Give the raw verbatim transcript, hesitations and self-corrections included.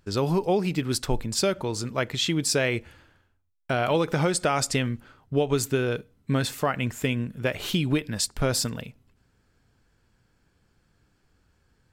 Because all, all he did was talk in circles. And like, cause she would say, uh, or like the host asked him what was the most frightening thing that he witnessed personally.